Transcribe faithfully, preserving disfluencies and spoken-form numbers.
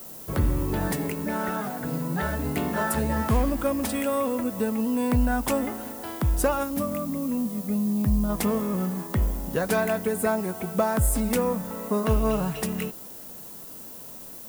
Come to you with them in a call. Sango Munji bring my call. Jagala Tresanga Kubasio.